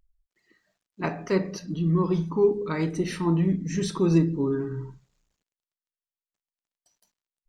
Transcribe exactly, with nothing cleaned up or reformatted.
La tête du moricaud a été fendue jusqu'aux épaules.